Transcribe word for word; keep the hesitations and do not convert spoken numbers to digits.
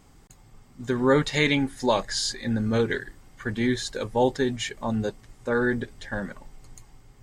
The rotating flux in the motor produced a voltage on the third terminal.